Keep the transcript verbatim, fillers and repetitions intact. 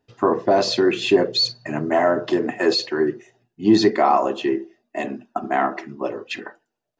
Professorships in American History, Musicology, and American Literature.